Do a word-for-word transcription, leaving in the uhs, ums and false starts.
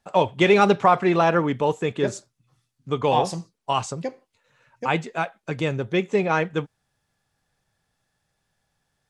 Oh, getting on the property ladder, we both think is yep. the goal. Awesome. Awesome. Yep. yep. I, I again, the big thing I the